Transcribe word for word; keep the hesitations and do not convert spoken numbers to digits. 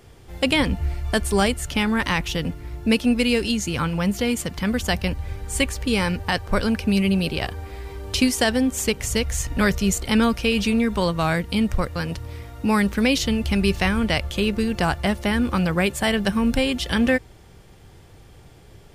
Again, that's Lights, Camera, Action, Making Video Easy on Wednesday, September second, six p.m. at Portland Community Media, twenty-seven sixty-six Northeast M L K Junior Boulevard in Portland. More information can be found at k b o o dot f m on the right side of the homepage under